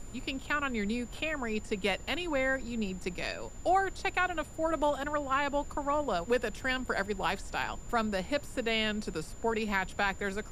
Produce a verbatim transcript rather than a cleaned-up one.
You can count on your new Camry to get anywhere you need to go. Or check out an affordable and reliable Corolla with a trim for every lifestyle. From the hip sedan to the sporty hatchback, there's a